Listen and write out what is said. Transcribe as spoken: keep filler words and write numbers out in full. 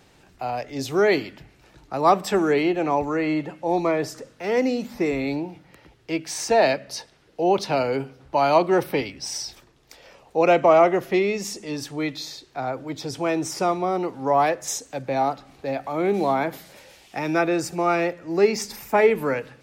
uh, is read. I love to read, and I'll read almost anything except autobiographies. Autobiographies is which uh, which is when someone writes about their own life, and that is my least favourite